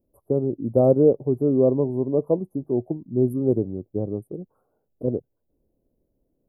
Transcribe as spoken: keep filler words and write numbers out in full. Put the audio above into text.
Yani idare hoca uyarmak zorunda kaldı çünkü okul mezun veremiyordu bir yerden sonra. Yani